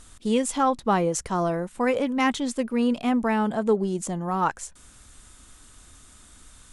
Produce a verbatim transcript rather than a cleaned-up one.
He is helped by his color, for it matches the green and brown of the weeds and rocks.